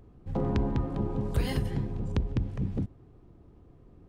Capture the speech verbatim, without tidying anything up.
Grip.